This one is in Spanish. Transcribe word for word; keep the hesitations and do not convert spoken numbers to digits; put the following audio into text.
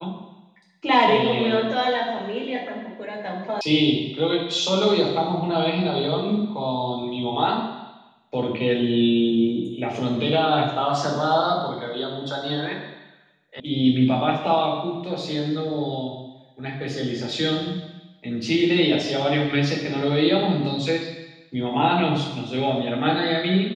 Claro, y como iban Eh, toda la familia, tampoco era tan fácil. sí, creo que solo viajamos una vez en avión con mi mamá porque el- la frontera estaba cerrada porque había mucha nieve y mi papá estaba justo haciendo una especialización en Chile y hacía varios meses que no lo veíamos, entonces mi mamá nos, nos llevó a mi hermana y a mí